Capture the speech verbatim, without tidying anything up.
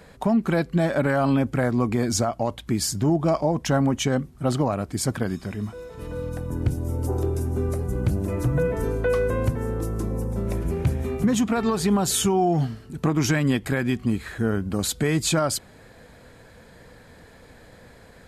konkretne realne predloge za otpis duga, o čemu će razgovarati sa kreditorima. Među predlozima su produženje kreditnih dospeća,